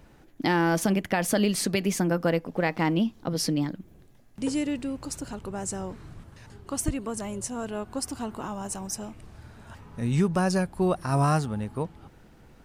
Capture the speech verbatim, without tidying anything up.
सङ्गीतकार सलिल सुवेदीसँग गरेको कुराकानी अब सुनिहालौँ। डिजेरेडु कस्तो खालको बाजा हो, कसरी बजाइन्छ र कस्तो खालको आवाज आउँछ? यो बाजाको आवाज भनेको